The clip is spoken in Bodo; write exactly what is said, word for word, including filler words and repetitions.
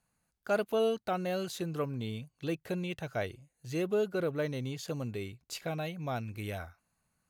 कार्पल टान्नेल सिन्ड्रमनि लैखोननि थाखाय जेबो गोरोबलायनायनि सोमोन्दै थिखानाय मान गैया।